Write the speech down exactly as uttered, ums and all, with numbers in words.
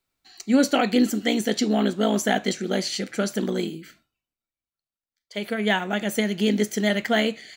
You will start getting some things that you want as well inside this relationship. Trust and believe. Take her, y'all. Like I said, again, this Tanetta Clay,